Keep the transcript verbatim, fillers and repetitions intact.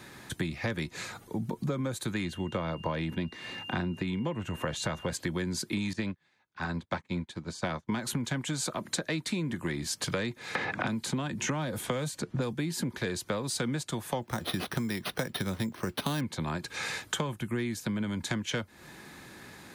be heavy, though most of these will die out by evening, and the moderate or fresh southwesterly winds easing and backing to the south. Maximum temperatures up to eighteen degrees today, and tonight dry at first. There'll be some clear spells, so mist or fog patches can be expected, I think, for a time tonight. twelve degrees the minimum temperature.